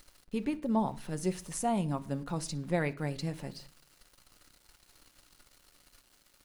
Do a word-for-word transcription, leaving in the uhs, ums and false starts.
He beat them off as if the saying of them cost him very great effort.